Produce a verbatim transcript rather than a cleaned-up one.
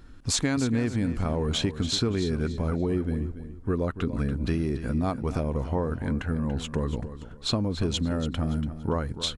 The Scandinavian powers he conciliated by waving, reluctantly indeed, and not without a hard internal struggle, some of his maritime rights.